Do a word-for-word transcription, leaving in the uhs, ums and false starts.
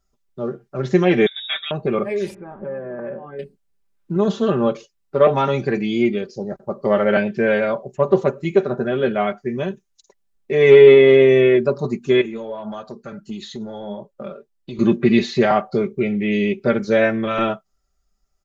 Non avresti mai detto, anche loro. Mai vista? No, Eh, mai. Non sono noi, però mano incredibile, cioè, mi ha fatto guarda, veramente, ho fatto fatica a trattenere le lacrime e dopodiché io ho amato tantissimo eh, i gruppi di Seattle, quindi per Jam